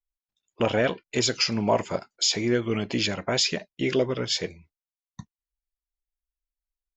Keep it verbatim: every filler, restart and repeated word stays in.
L'arrel és axonomorfa, seguida d'una tija herbàcia i glabrescent.